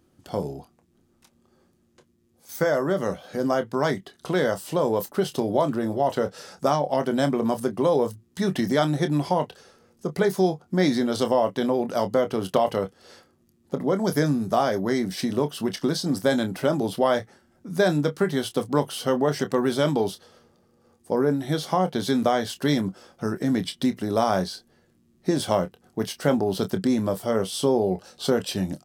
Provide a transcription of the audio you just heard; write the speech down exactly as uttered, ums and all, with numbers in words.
Poe. Fair river, in thy bright, clear flow of crystal wandering water, thou art an emblem of the glow of beauty, the unhidden heart, the playful maziness of art in old Alberto's daughter. But when within thy waves she looks, which glistens then and trembles, why, then the prettiest of brooks her worshipper resembles. For in his heart as in thy stream her image deeply lies, his heart which trembles at the beam of her soul-searching